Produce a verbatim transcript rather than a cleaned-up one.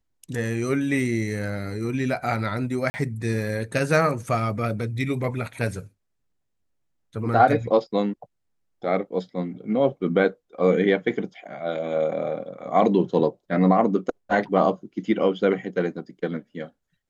يقول لي يقول لي لا انا عندي واحد كذا فبديله مبلغ كذا. طب ما انت انت. عارف اصلا انت عارف اصلا ان هو في بقت آه، هي فكره آه، عرض وطلب. يعني العرض بتاعك بقى أف- كتير قوي بسبب الحته اللي انت بتتكلم فيها.